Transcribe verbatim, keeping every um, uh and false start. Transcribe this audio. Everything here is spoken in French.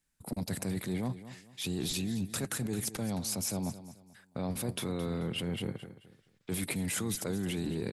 contact avec les gens, j'ai j'ai eu une très très belle expérience, sincèrement. Euh, en fait, euh, je- je- j'ai vu qu'une chose, t'as vu, j'ai